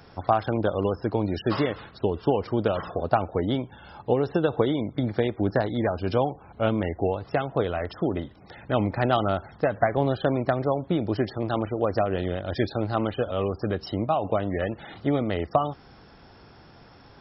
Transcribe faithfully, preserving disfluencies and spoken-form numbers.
发生的俄罗斯攻击事件所做出的妥当回应。俄罗斯的回应并非不在意料之中，而美国将会来处理。那我们看到呢，在白宫的声明当中，并不是称他们是外交人员，而是称他们是俄罗斯的情报官员，因为美方